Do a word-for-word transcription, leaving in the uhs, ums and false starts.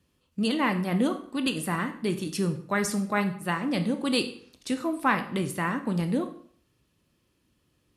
Nghĩa là nhà nước quyết định giá để thị trường quay xung quanh giá nhà nước quyết định, chứ không phải đẩy giá của nhà nước.